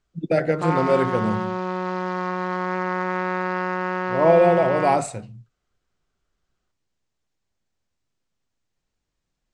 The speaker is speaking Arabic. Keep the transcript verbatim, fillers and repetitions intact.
بتاع كابتن امريكا ده. اه لا لا، وضع عسل.